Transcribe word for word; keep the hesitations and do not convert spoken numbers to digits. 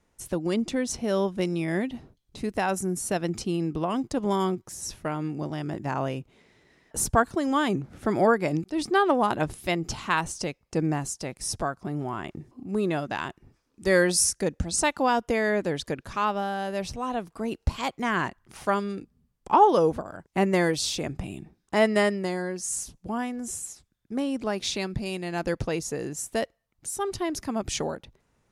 It's the Winters Hill Vineyard, two thousand seventeen Blanc de Blancs from Willamette Valley. Sparkling wine from Oregon. There's not a lot of fantastic domestic sparkling wine. We know that. There's good Prosecco out there. There's good Cava. There's a lot of great Pet Nat from all over. And there's champagne. And then there's wines made like champagne in other places that sometimes come up short.